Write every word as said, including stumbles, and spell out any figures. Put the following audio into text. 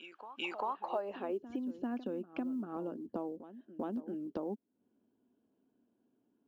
如果佢喺尖沙咀金馬倫道揾唔到